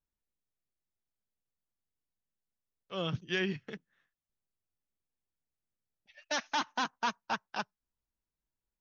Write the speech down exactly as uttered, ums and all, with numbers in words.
Ah, e aí?